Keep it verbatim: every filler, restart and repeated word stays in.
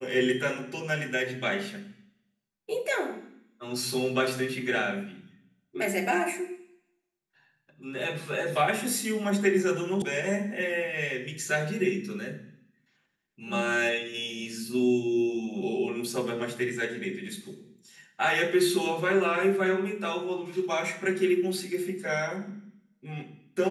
Ele tá no tonalidade baixa. Então. É um som bastante grave. Mas é baixo. É, é baixo se o masterizador não souber é, mixar direito, né? Mas o... ou não souber masterizar direito, desculpa. Aí a pessoa vai lá e vai aumentar o volume do baixo para que ele consiga ficar... Hum,